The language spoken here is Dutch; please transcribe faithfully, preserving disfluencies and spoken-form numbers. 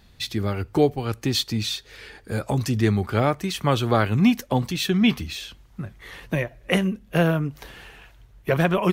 Die waren corporatistisch, uh, antidemocratisch, maar ze waren niet antisemitisch. Nee. Nou ja, en um, ja, we hebben ooit